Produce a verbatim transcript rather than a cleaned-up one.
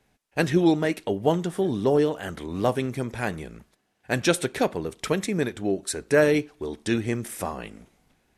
and who will make a wonderful, loyal and loving companion. And just a couple of twenty-minute walks a day will do him fine.